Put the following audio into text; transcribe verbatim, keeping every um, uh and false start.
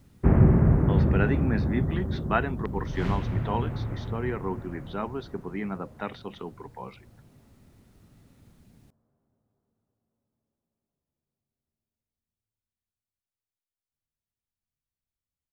Els paradigmes bíblics varen proporcionar als mitòlegs històries reutilitzables que podien adaptar-se al seu propòsit.